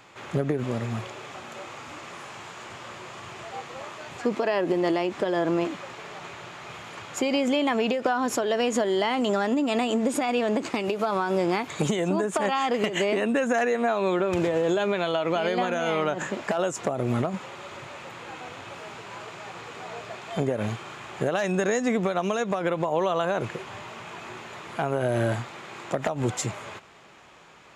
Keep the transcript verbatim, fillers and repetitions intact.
எப்படி இருக்கு பாருங்க. சூப்பராக இருக்குது இந்த லைட் கலருமே. சீரியஸ்லி நான் வீடியோக்காக சொல்லவே சொல்ல, நீங்கள் வந்தீங்கன்னா இந்த சாரீ வந்து கண்டிப்பாக வாங்குங்க. சூப்பராக இருக்குது. எந்த சாரியுமே அவங்க விட முடியாது, எல்லாமே நல்லாயிருக்கும். அதே மாதிரி அதோட கலர்ஸ் பாருங்க மேடம். இங்கே இருங்க, இதெல்லாம் இந்த ரேஞ்சுக்கு இப்போ நம்மளே பார்க்குறப்போ அவ்வளோ அழகாக இருக்குது அந்த பட்டாம்பூச்சி.